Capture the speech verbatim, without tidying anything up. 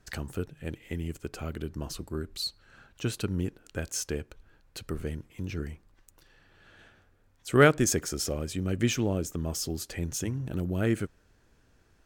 discomfort at any of the targeted muscle groups, just omit that step to prevent injury. Throughout this exercise, you may visualize the muscles tensing and a wave of